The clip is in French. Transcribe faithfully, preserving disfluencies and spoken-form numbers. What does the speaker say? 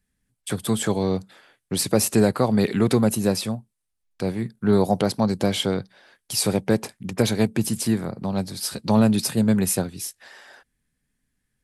Surtout sur, euh, je sais pas si tu es d'accord, mais l'automatisation, t'as vu, le remplacement des tâches euh, qui se répètent, des tâches répétitives dans l'industrie, dans l'industrie et même les services.